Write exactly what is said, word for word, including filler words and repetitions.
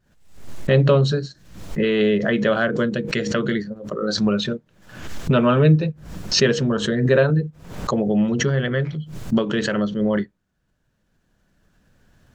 Entonces, eh, ahí te vas a dar cuenta que está utilizando para la simulación. Normalmente, si la simulación es grande, como con muchos elementos, va a utilizar más memoria.